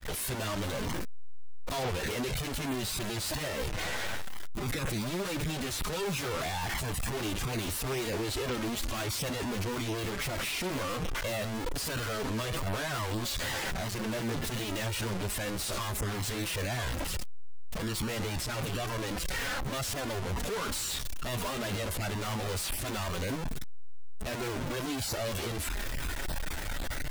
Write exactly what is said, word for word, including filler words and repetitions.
a phenomenon. All of it, and it continues to this day. We've got the U A P Disclosure Act of twenty twenty-three that was introduced by Senate Majority Leader Chuck Schumer and Senator Mike Rounds as an amendment to the National Defense Authorization Act. And this mandates how the government must handle reports of unidentified anomalous phenomenon and the release of inf-